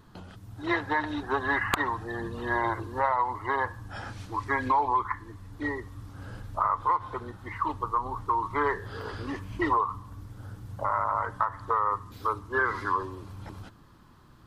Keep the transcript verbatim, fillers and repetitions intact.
Я за них разрешил, я уже, уже новых листей, а просто не пишу, потому что уже не в силах, а, как-то воздерживаюсь.